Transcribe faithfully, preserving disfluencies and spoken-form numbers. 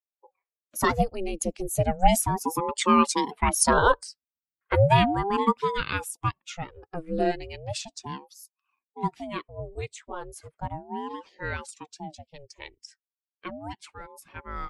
So I think we need to consider resources and maturity for a start. And then when we're looking at our spectrum of learning initiatives, looking at well, which ones have got a really high strategic intent and which ones have a